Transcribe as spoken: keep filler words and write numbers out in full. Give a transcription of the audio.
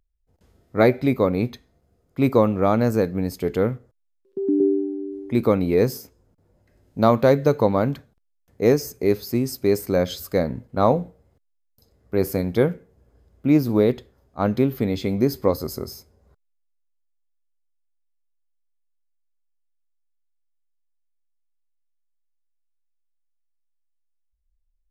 Right-click on it, click on Run as Administrator, click on Yes. Now type the command sfc space slash scan. Now press enter. Please wait until finishing these processes.